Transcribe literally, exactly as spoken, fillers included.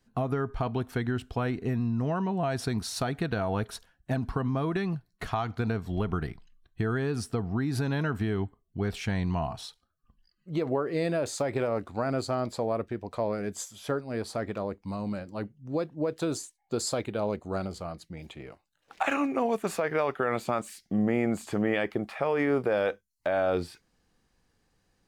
other public figures play in normalizing psychedelics and promoting cognitive liberty. Here is the Reason interview with Shane Moss. Yeah, we're in a psychedelic renaissance. A lot of people call it. It's certainly a psychedelic moment. Like, what, what does the psychedelic renaissance mean to you? I don't know what the psychedelic renaissance means to me. I can tell you that as